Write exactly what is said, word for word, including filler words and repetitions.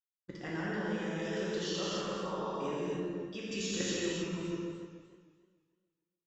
Miteinander reagierte Stoff und Rauch werden, gibt die Stechung Luft.